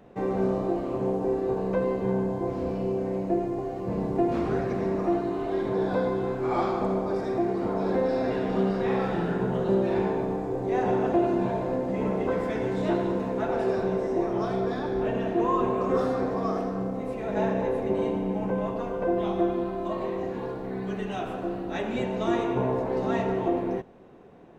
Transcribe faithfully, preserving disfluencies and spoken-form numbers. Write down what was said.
I need light, light.